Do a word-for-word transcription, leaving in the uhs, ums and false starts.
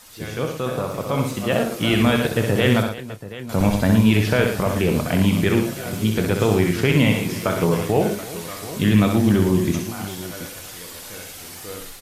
еще что-то, а потом сидят, и ну, это, это, реально, это реально, потому что они не решают проблемы, они берут какие-то готовые решения из Stack Overflow или нагугливают их.